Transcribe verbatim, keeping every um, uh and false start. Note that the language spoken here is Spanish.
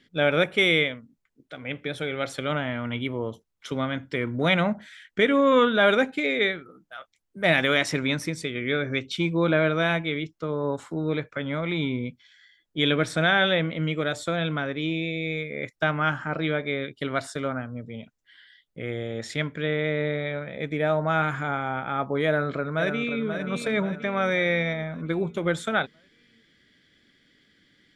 La verdad es que también pienso que el Barcelona es un equipo sumamente bueno, pero la verdad es que, mira, te voy a ser bien sincero, yo desde chico la verdad que he visto fútbol español y, y en lo personal, en, en mi corazón, el Madrid está más arriba que, que el Barcelona, en mi opinión. Eh, siempre he tirado más a, a apoyar al Real Al Real Madrid, no Madrid, sé, es un tema Madrid, de, de gusto personal.